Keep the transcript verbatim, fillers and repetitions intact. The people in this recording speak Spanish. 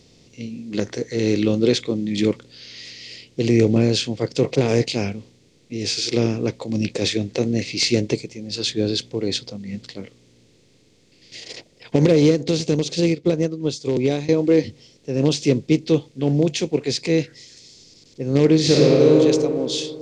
Inglaterra, eh, Londres con New York, el idioma es un factor clave, claro, y esa es la, la comunicación tan eficiente que tiene esas ciudades, por eso también, claro. Hombre, ahí entonces tenemos que seguir planeando nuestro viaje, hombre, tenemos tiempito, no mucho, porque es que en un abrir y cerrar ya estamos